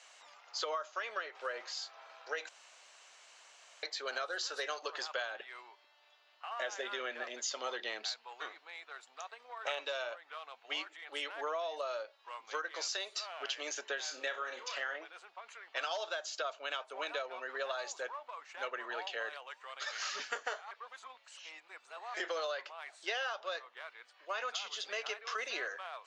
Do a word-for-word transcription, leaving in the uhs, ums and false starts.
So our frame rate breaks break to another, so they don't look as bad as they do in in some other games. And uh, we we we're all uh, vertical synced, which means that there's never any tearing. And all of that stuff went out the window when we realized that nobody really cared. People are like, yeah, but why don't you just make it prettier?